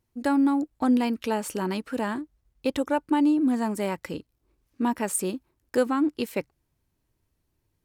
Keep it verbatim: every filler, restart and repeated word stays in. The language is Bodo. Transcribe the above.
लकडाउनाव अनलाइन क्लास लानायफोरा एथ'ग्राबमानि मोजां जायाखै। माखासे गोबां इफेक्ट